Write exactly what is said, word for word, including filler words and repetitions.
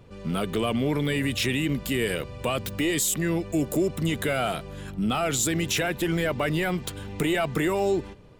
На гламурной вечеринке под песню укупника наш замечательный абонент приобрел